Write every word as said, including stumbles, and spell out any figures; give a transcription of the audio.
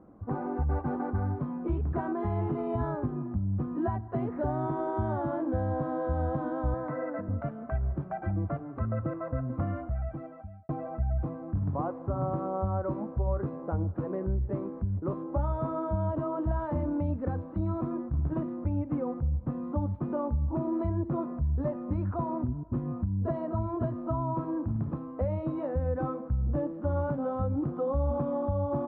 y Camelian la Tejana. Pasaron por San Clemente los paros, la emigración les pidió sus documentos, les dijo de dónde son, ella era de San Antón.